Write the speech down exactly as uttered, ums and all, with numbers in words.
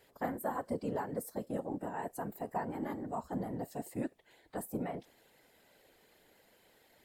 Bremse hatte die Landesregierung bereits am vergangenen Wochenende verfügt, dass die Menschen